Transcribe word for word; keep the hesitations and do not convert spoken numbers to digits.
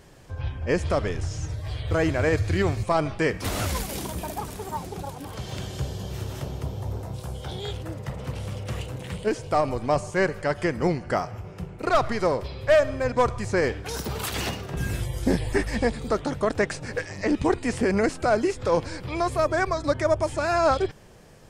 Esta vez, reinaré triunfante. Estamos más cerca que nunca. ¡Rápido! ¡En el vórtice! Doctor Cortex, el vórtice no está listo. No sabemos lo que va a pasar.